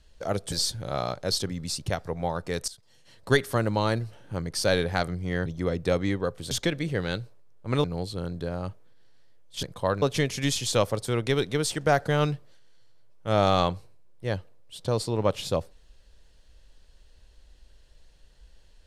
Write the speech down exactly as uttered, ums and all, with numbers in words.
out of uh, S W B C Capital Markets. Great friend of mine. I'm excited to have him here. U I W represents. It's good to be here, man. I'm gonna and uh, card. Let you introduce yourself. Arturo, give it. Give us your background. Um, yeah, just tell us a little about yourself.